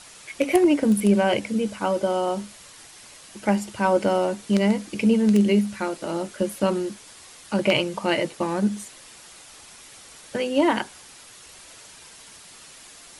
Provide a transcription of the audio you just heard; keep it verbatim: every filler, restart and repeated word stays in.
It can be concealer, it can be powder, pressed powder, you know? It can even be loose powder, because some are getting quite advanced. But yeah.